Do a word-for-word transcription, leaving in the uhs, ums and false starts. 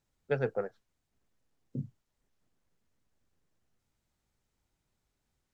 ¿Qué hacer con eso?